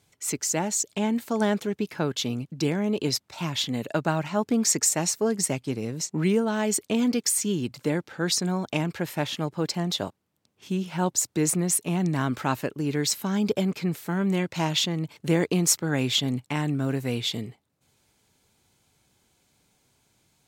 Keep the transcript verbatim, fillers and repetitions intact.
Success and Philanthropy Coaching, Darren is passionate about helping successful executives realize and exceed their personal and professional potential. He helps business and nonprofit leaders find and confirm their passion, their inspiration, and motivation.